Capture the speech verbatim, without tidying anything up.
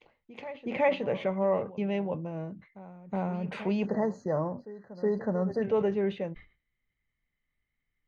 一开始的时候，因为我们嗯、呃厨艺不太行，所以可能最多的就是选